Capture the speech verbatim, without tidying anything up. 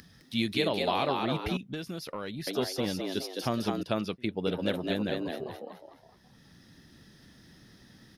Do you get, Do you a, get lot a lot of repeat of business, or are you still, are you seeing, seeing just tons and tons of people that have never been there before? before?